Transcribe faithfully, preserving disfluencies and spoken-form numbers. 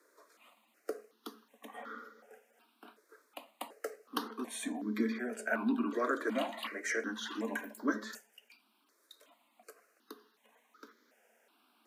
Let's see what we get here. Let's add a little bit of water to that. Make sure it's a little bit wet.